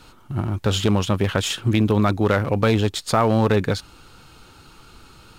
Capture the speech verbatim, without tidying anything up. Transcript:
też gdzie można wjechać windą na górę, obejrzeć całą Rygę.